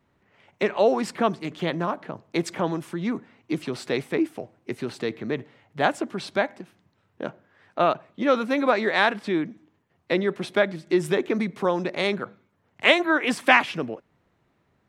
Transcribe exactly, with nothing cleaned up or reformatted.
It always comes. It can't not come. It's coming for you if you'll stay faithful, if you'll stay committed. That's a perspective. Yeah. Uh, you know, the thing about your attitude and your perspectives is they can be prone to anger. Anger is fashionable.